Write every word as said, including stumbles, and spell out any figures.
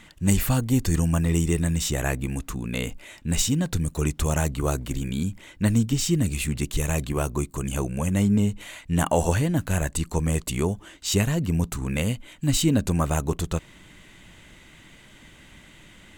na ibangĩtwo irũmanĩrĩire na nĩ cia rangi mũtune, na ciĩna tũmĩkori twa rangi wa ngirini, na ningĩ ciĩna gĩcunjĩ kĩa rangi wa ngoikoni hau mwena-inĩ, na oho hena karati ikometio cia rangi mũtune na ciĩna tũmathangũ tũta